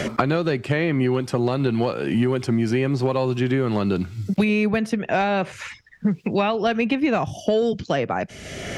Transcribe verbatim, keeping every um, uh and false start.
I know they came. You went to London. What? You went to museums. What all did you do in London? We went to. Uh, well, let me give you the whole play by.